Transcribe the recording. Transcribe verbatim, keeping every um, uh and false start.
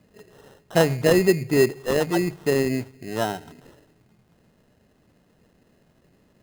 Because David did everything right.